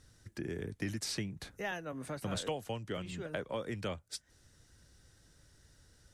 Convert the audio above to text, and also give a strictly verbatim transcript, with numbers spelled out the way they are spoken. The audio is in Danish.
det, det er lidt sent. Ja, når man først når man har, står foran bjørnen og ændrer